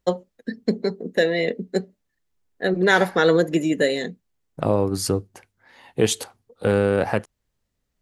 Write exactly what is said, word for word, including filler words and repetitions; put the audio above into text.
طب تمام. بنعرف معلومات جديدة يعني. اه بالظبط. قشطة. أه